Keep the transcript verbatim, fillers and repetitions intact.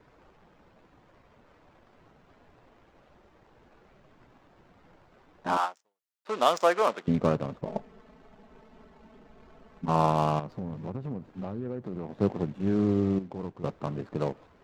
ああ、それ何歳ぐらいの時に行かれたんですか？ああ、そうなんだ。私もナビゲーターとそれこそじゅうご、ろくだったんですけど、